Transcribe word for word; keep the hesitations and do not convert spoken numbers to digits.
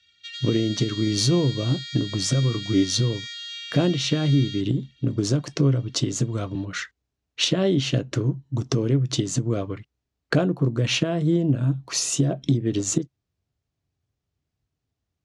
Burengye rw'eizooba niguza burigw'eizooba kandi shaaha ibiri niguza kutoora bukyizi bwa bumosho. Shaaha ishatu gutoore bukyizi bwa buryo kandi kuruga shaaha ina kuhisya ibiri